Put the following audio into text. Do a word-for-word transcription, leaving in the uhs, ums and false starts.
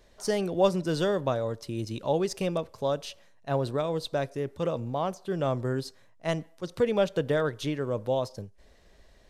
saying it wasn't deserved by Ortiz. He always came up clutch and was well respected, put up monster numbers, and was pretty much the Derek Jeter of Boston.